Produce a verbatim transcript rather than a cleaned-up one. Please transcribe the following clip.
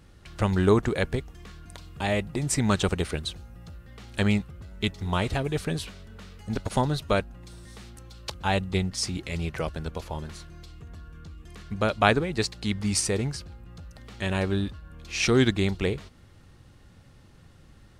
from low to epic, I didn't see much of a difference. I mean, it might have a difference in the performance, but I didn't see any drop in the performance. But by the way, just keep these settings and I will show you the gameplay.